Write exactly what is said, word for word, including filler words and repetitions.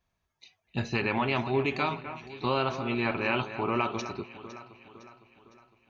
En ceremonia pública, toda la familia real juró la Constitución.